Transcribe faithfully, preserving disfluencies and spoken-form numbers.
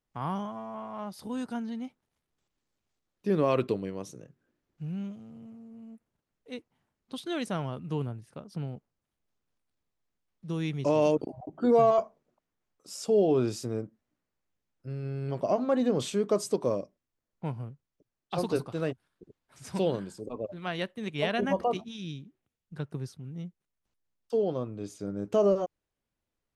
ああ、そういう感じね。っていうのはあると思いますね。うーん。え、としのりさんはどうなんですか？その、どういうイメージですああ、か？はい。僕は、そうですね。うーん、なんかあんまりでも就活とかはいはい。あ、ちゃんそっかそっか。とやってない。そそうなんですよ。だから、う。まあ、やってんだけど、やらなくていわかい学部ですもんね。そうなんですよね。ただ、